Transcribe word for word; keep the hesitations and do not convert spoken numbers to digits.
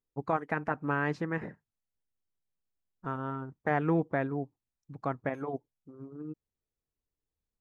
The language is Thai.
อุปกรณ์การตัดไม้ใช่ไหมอ่าแปรรูปแปรรูปอุปกรณ์แปรรูปอืม